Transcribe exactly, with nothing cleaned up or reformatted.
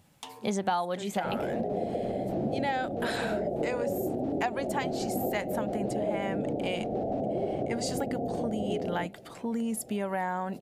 Isabel, what'd you think? You know, it was every time she said something to him, it it was just like a plead, like, please be around.